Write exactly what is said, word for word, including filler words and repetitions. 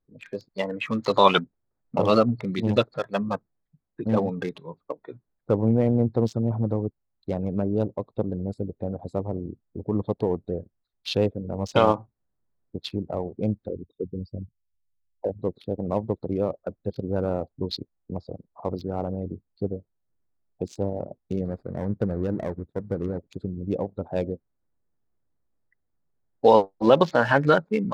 مش بس يعني مش وأنت طالب، الموضوع طب ده ممكن بيزيد مم. أكتر لما مم. تكوّن بيت أو كده. طب بما ان انت مثلا يا احمد هو يعني ميال اكتر للناس اللي بتعمل حسابها ل- لكل خطوه قدام، شايف ان مثلا اه بتشيل او انت بتحب مثلا افضل، شايف ان افضل طريقه ادخر بيها على فلوسي مثلا احافظ بيها على مالي كده، تحسها ايه مثلا، او انت ميال او بتفضل ايه، او بتشوف ان دي افضل حاجه؟ والله بُص، أنا لحد دلوقتي